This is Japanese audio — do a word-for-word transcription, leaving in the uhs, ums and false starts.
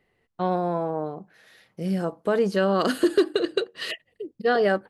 ああ、え、やっぱりじゃあじゃあ、や